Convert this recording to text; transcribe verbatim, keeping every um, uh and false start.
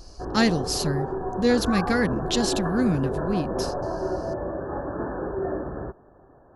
Idle, sir. There's my garden, just a ruin of weeds.